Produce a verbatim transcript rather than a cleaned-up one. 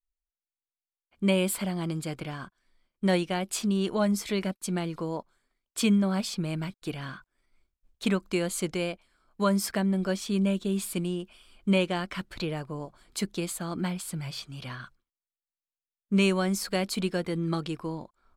내 사랑하는 자들아, 너희가 친히 원수를 갚지 말고 진노하심에 맡기라. 기록되었으되 원수 갚는 것이 내게 있으니 내가 갚으리라고 주께서 말씀하시니라. 네 원수가 줄이거든 먹이고